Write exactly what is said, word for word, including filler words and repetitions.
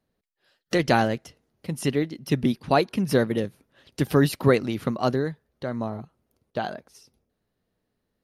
Their dialect, considered to be quite conservative, differs greatly from other Damara dialects.